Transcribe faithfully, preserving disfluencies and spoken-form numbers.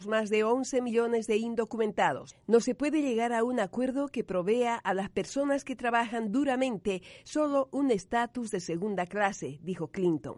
más de once millones de indocumentados. No se puede llegar a un acuerdo que provea a las personas que trabajan duramente solo un estatus de segunda clase, dijo Clinton.